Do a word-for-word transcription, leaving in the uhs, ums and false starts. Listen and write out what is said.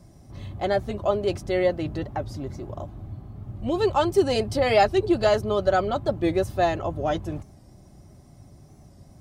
And I think on the exterior, they did absolutely well. Moving on to the interior, I think you guys know that I'm not the biggest fan of white and